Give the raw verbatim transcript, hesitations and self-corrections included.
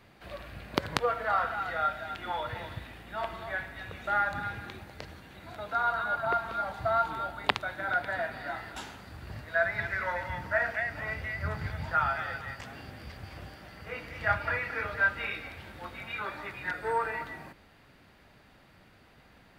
Tua grazia, Signore, i nostri antichi padri in Sodana hanno fatto questa gara terra e la resero veste e ufficiale. Essi appresero da te, o divino seminatore,